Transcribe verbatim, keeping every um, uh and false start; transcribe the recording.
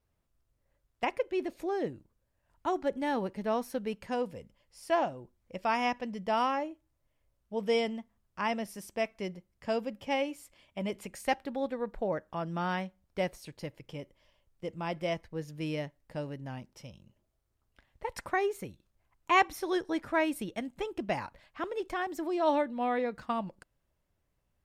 That could be the flu. Oh, but no, it could also be COVID. So, if I happen to die, well then, I'm a suspected COVID case, and it's acceptable to report on my death certificate that my death was via COVID nineteen. That's crazy. Absolutely crazy. And think about, how many times have we all heard Mario com-